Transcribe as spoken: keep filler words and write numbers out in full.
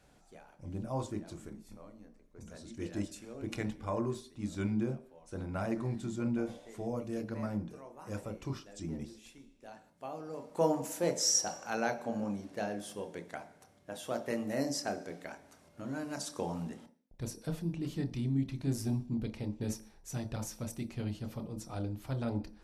um den Ausweg zu finden. Und das ist wichtig, bekennt Paulus die Sünde, seine Neigung zur Sünde vor der Gemeinde. Er vertuscht sie nicht. Paolo confessa alla comunità il suo peccato, la sua tendenza al peccato, non la nasconde. Das öffentliche, demütige Sündenbekenntnis sei das, was die Kirche von uns allen verlangt,